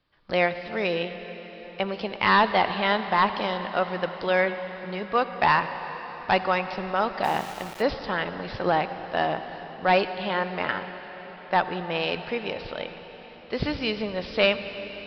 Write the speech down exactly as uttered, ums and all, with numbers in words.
layer three, and we can add that hand back in over the blurred new book back by going to Mocha, and this time we select the right hand mat that we made previously. This is using the same